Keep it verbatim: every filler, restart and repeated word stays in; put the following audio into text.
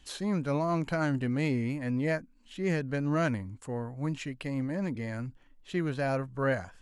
seemed a long time to me, and yet she had been running, for when she came in again she was out of breath.